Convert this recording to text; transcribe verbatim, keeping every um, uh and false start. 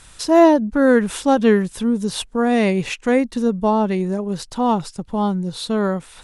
Sad bird fluttered through the spray straight to the body that was tossed upon the surf.